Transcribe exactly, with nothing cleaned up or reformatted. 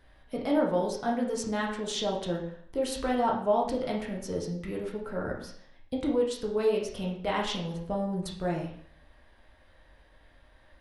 In intervals, under this natural shelter, there spread out vaulted entrances and beautiful curves, into which the waves came dashing with foam and spray.